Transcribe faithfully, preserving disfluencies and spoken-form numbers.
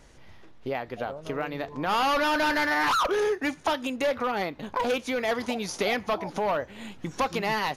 Yeah, good job. Keep running that. No, no, no, no, no, no! You fucking dick, Ryan! I hate you and everything you stand fucking for. You fucking ass.